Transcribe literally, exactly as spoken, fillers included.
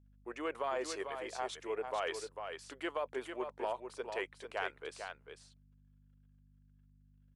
Would you advise him, if he asked your advice, to give up his wood blocks and take to canvas?